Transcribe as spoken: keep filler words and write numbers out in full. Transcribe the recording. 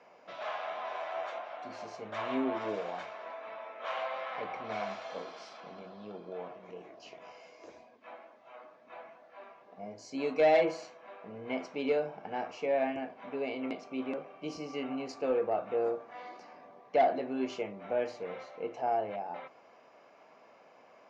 This is a new war. I command post in a new war engage. And see you guys in the next video. I'm not sure I'm not doing it in the next video. This is a new story about the Dark Revolution versus Italia.